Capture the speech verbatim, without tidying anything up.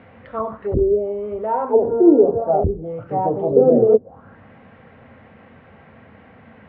Tremper l'amour, ça, c'est quand on